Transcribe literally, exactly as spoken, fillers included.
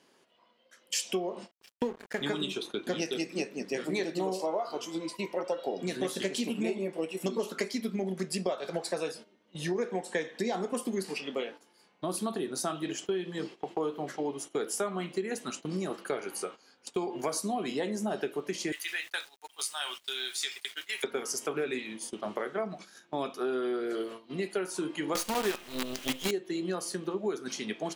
что... что как, как, ничего сказать. Как, нет, нет, нет, нет, я нет, эти но... вот слова хочу занести в протокол. Нет, просто какие, тут могут, против ну, просто какие тут могут быть дебаты? Это мог сказать Юра, это мог сказать ты, а мы просто выслушали бы это. Ну вот смотри, на самом деле, что я имею по, по этому поводу сказать. Самое интересное, что мне вот кажется, что в основе, я не знаю, так вот я тебя не так глубоко знаю вот, э, всех этих людей, которые составляли всю там программу, вот, э, мне кажется, в основе идея это имела совсем другое значение, потому что